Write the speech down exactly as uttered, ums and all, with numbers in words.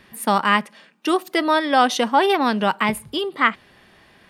ساعت جفتمان لاشه هایمان را از این پهن